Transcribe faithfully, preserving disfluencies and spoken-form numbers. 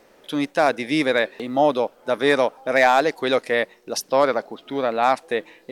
L'opportunità di vivere in modo davvero reale quello che è la storia, la cultura, l'arte